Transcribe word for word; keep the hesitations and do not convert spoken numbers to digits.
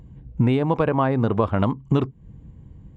നിയമപരമായ നിർവഹണം നിർ